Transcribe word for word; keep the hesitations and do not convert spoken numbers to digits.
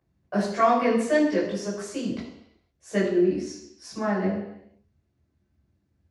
A strong incentive to succeed, said Louise, smiling.